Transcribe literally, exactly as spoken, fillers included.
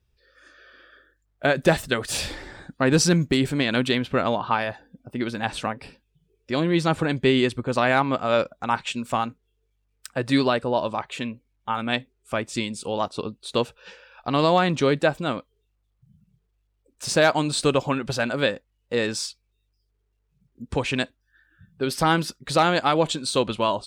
Uh, Death Note. Right, this is in B for me. I know James put it a lot higher. I think it was in S rank. The only reason I put it in B is because I am a, an action fan. I do like a lot of action, anime, fight scenes, all that sort of stuff. And although I enjoyed Death Note, to say I understood one hundred percent of it is pushing it. There was times, because I I watch it in sub as well,